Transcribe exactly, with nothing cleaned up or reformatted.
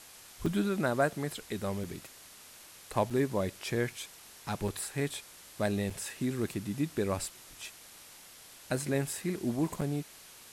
حدود نود متر ادامه بدید. تابلوی وایت چرچ، ابوتس هچ و لنس هیل رو که دیدید به راست بپیچید. از لنس هیل عبور کنید